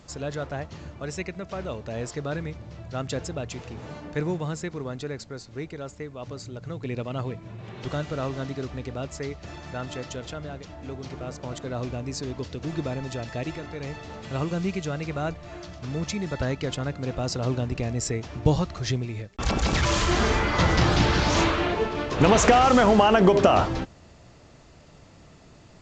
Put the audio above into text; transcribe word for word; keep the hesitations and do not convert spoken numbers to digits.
सिला जाता है और इससे कितना फ़ायदा होता है, इसके बारे में रामचरित से बातचीत की। फिर वो वहाँ से पूर्वांचल एक्सप्रेस वे के रास्ते वापस लखनऊ के लिए रवाना हुए। दुकान पर राहुल गांधी के रुकने के बाद से रामचरित चर्चा में आ गए। लोग उनके पास पहुंचकर राहुल गांधी से गुफ्तगू के बारे में जानकारी करते रहे। राहुल गांधी के जाने के बाद मोची ने बताया कि अचानक मेरे पास राहुल गांधी के आने से बहुत खुशी मिली है। नमस्कार, मैं हूं मानक गुप्ता।